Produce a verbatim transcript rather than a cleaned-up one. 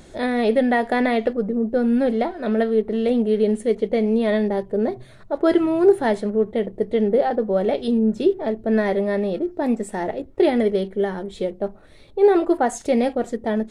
ഇതുണ്ടാക്കാനായിട്ട് ബുദ്ധിമുട്ടൊന്നുമില്ല. നമ്മളെ വീട്ടിലെ ഇൻഗ്രീഡിയൻസ് വെച്ചിട്ട് തന്നെയാണ് ഉണ്ടാക്കുന്നത്. അപ്പോൾ ഒരു മൂന്ന് ഫാഷൻ ഫ്രൂട്ട് എടുത്തിട്ടുണ്ട്. അതുപോലെ ഇഞ്ചി, അല്പം നാരങ്ങാനീര്, പഞ്ചസാര, ഇത്രയാണ് ഇതിലേക്കുള്ള ആവശ്യം കേട്ടോ. ഇനി നമുക്ക് ഫസ്റ്റ് തന്നെ കുറച്ച് തണുത്ത